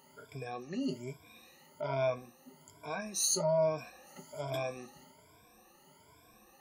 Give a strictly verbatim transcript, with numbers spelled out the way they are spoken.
Now me, um, I saw um,